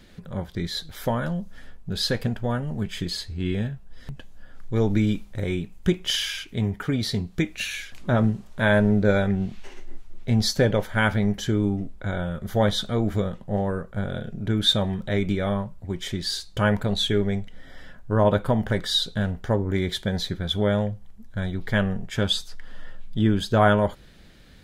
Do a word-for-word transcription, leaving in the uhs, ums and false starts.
of this file. The second one, which is here, will be a pitch, increase in pitch, um, and um, instead of having to uh, voice over or uh, do some A D R, which is time consuming, rather complex and probably expensive as well, uh, you can just use dialogue.